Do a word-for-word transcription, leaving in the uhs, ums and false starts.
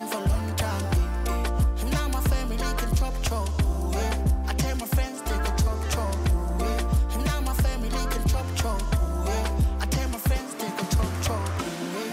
for long time. And now my family can chop chop. Yeah. I tell my friends they can chop chop. Yeah. And now my family can chop chop. Yeah. I tell my friends they can chop chop.